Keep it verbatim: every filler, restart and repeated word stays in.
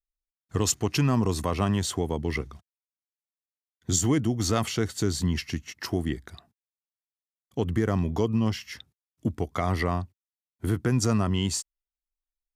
Rozpoczynam rozważanie Słowa Bożego. Zły duch zawsze chce zniszczyć człowieka. Odbiera mu godność, upokarza, wypędza na miejsce